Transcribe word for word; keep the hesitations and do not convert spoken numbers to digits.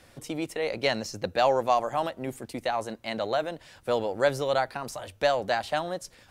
T V today. Again, this is the Bell Revolver helmet, new for two thousand eleven, available at revzilla dot com slash bell dash helmets.